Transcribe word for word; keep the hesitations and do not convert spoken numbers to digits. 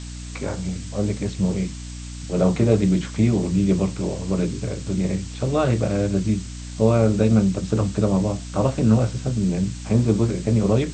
يعني اقول لك اسمه ايه. ولو كده دي بتشوفيه وقولي لي برضه اخبار الدنيا ايه، ان شاء الله هيبقى لذيذ. هو دايما تمثيلهم كده مع بعض. تعرفي ان هو اساسا هينزل جزء تاني قريب؟